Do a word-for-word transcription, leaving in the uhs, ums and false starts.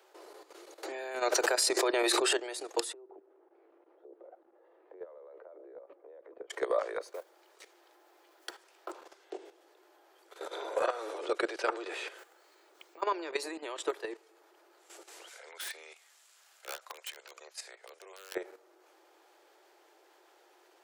No tak asi pôjdem vyskúšať miestnu posílku. Super. Ty ale len kardio, nejaké ťažké váhy, jasné? Áno, dokedy tam budeš? Mama mňa vyzdvihne o štvrtej. Musí. Ja končím v Dubnici o druhej.